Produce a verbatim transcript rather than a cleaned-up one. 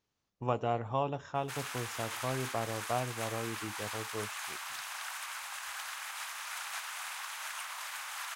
و در حال خلق فرصتهای برابر برای دیگران رشد میدیم.